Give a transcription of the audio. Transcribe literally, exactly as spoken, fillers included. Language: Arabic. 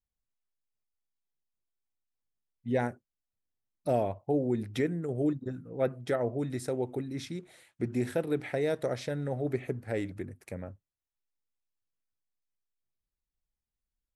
يعني اه هو الجن، وهو اللي رجع، وهو اللي سوى كل اشي. بده يخرب حياته عشان هو بحب هاي البنت كمان.